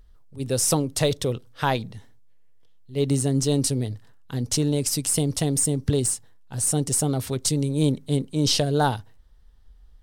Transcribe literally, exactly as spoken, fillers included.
with the song titled Hide. Ladies and gentlemen, until next week, same time, same place, asante sana for tuning in, and inshallah,